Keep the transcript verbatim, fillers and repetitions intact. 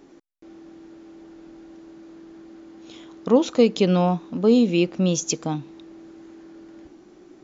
русское кино боевик мистика